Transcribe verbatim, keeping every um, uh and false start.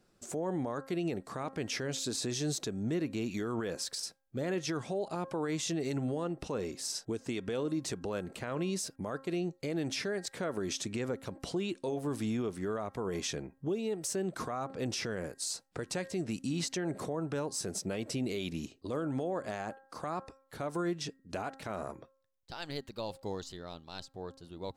Form marketing and crop insurance decisions to mitigate your risks. Manage your whole operation in one place with the ability to blend counties, marketing, and insurance coverage to give a complete overview of your operation. Williamson Crop Insurance, protecting the Eastern Corn Belt since nineteen eighty. Learn more at crop coverage dot com. Time to hit the golf course here on My Sports as we welcome